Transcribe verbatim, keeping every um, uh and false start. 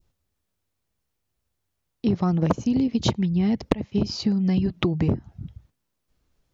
Иван Васильевич меняет профессию на ютубе.